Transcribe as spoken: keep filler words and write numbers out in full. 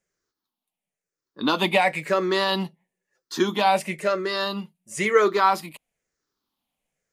Another guy could come in. Two guys could come in. Zero guys could come in.